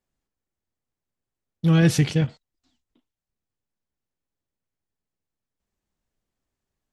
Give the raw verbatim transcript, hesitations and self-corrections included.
Ouais, c'est clair.